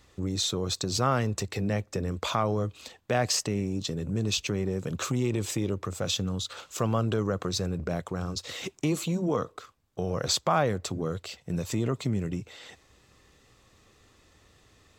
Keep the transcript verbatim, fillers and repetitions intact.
resource designed to connect and empower backstage and administrative and creative theater professionals from underrepresented backgrounds. If you work or aspire to work in the theater community,